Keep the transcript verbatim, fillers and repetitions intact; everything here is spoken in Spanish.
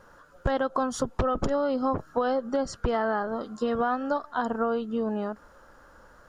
Pero con su propio hijo fue despiadado, llevando a Roy junior